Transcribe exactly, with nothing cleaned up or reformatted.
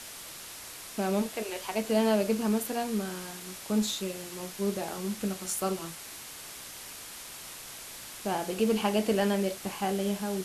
فممكن الحاجات اللي انا بجيبها مثلا ما ما تكونش موجودة، او ممكن افصلها. فبجيب الحاجات اللي انا مرتاحة ليها